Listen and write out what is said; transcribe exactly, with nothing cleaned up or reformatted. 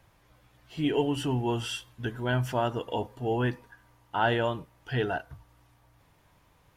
He also was the grandfather of poet Ion Pillat.